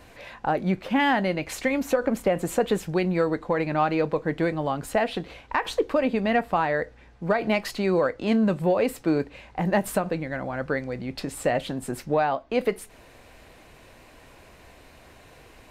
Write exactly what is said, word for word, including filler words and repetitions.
Uh, you can, in extreme circumstances, such as when you're recording an audiobook or doing a long session, actually put a humidifier right next to you or in the voice booth, and that's something you're going to want to bring with you to sessions as well. If it's